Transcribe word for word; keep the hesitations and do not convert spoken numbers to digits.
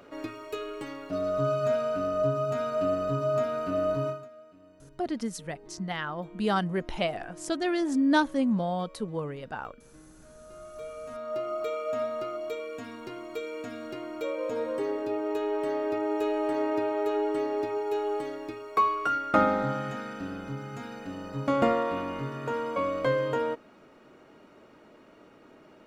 But it is wrecked now, beyond repair, so there is nothing more to worry about.